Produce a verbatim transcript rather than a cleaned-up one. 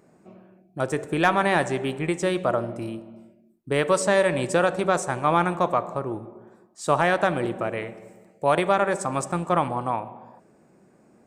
नचेत पिलामाने आज बिगिड़ी जाई पारंती। व्यवसाय रे निजर थिबा सांगमानंक पाखरु सहायता मिली पारे। परिवार रे समस्तंकर मन